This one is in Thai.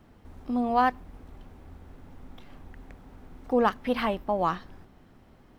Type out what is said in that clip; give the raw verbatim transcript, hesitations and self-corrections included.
มึงว่ากูรักพี่ไทยปะวะ